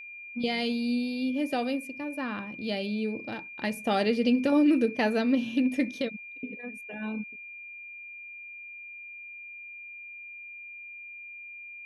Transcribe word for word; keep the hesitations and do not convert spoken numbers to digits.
E aí resolvem se casar. E aí o- a, a história gira em torno do casamento, que é muito engraçado.